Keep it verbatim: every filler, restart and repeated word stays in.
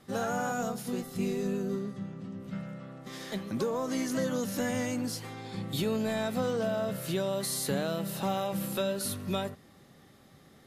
love with you. And all these little things, you'll never love yourself half as much.